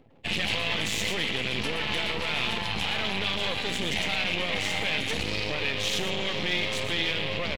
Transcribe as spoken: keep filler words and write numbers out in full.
Kept on streaking and word got around. I don't know if this was time well spent, but it sure beats being president.